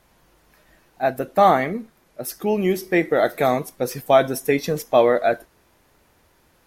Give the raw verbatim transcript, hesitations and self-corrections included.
At the time, a school newspaper account specified the station's power at